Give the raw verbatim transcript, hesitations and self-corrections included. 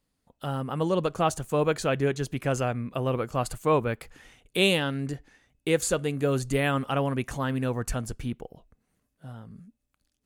Um, I'm a little bit claustrophobic, so I do it just because I'm a little bit claustrophobic. And if something goes down, I don't want to be climbing over tons of people. Um,